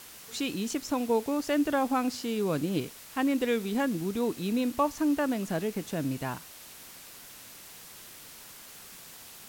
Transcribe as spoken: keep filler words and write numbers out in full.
구시 이십 선거구 샌드라 황 시의원이 한인들을 위한 무료 이민법 상담 행사를 개최합니다.